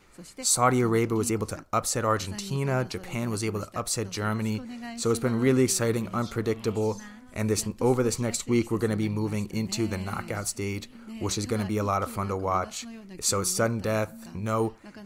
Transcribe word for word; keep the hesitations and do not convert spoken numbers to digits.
Saudi Arabia was able to upset Argentina, Japan was able to upset Germany. So it's been really exciting, unpredictable. And this over this next week, we're going to be moving into the knockout stage, which is going to be a lot of fun to watch. So it's sudden death, no